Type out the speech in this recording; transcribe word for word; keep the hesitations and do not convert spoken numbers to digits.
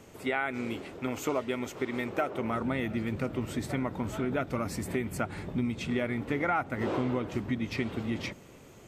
anni non solo abbiamo sperimentato, ma ormai è diventato un sistema consolidato, l'assistenza domiciliare integrata che coinvolge più di centodieci